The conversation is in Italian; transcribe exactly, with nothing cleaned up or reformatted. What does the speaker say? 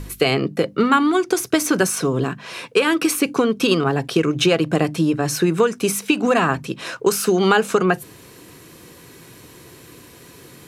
Stent, ma molto spesso da sola, e anche se continua la chirurgia riparativa sui volti sfigurati o su malformazioni